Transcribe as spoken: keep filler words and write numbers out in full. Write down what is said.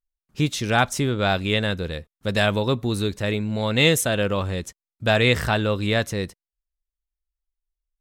هیچ ربطی به بقیه نداره و در واقع بزرگترین مانع سر راهت برای خلاقیتت